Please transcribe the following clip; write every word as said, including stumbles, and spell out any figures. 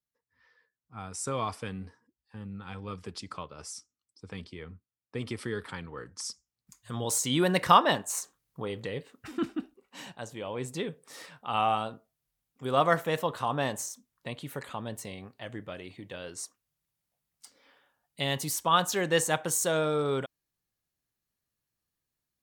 uh, so often. And I love that you called us. So thank you. Thank you for your kind words. And we'll see you in the comments. Wave, Dave. As we always do. Uh, we love our faithful comments. Thank you for commenting, everybody who does. And to sponsor this episode,